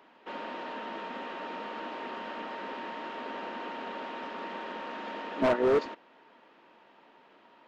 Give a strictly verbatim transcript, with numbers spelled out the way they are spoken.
More hills.